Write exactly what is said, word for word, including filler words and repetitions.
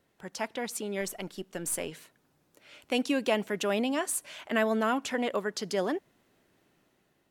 protect our seniors, and keep them safe. Thank you again for joining us, and I will now turn it over to Dylan.